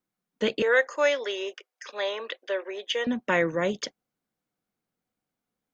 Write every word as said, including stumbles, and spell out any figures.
The Iroquois League claimed the region by right.